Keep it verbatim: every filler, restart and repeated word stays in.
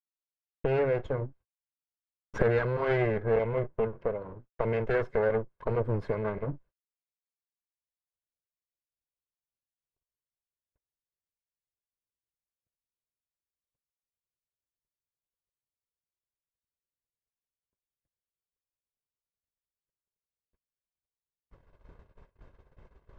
Sí, de hecho, sería muy, sería muy cool, pero también tienes que ver cómo funciona, ¿no?